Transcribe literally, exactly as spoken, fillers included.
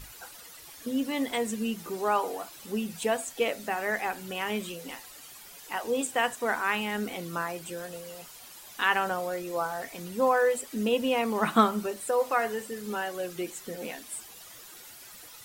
even as we grow, we just get better at managing it. At least that's where I am in my journey. I don't know where you are in yours. Maybe I'm wrong, but so far this is my lived experience.